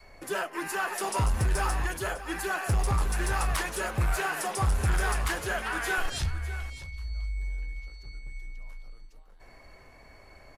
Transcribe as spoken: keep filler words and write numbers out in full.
Gece bıçak sabah filan, gece bıçak sabah filan, gece bıçak sabah filan, gece bıçak.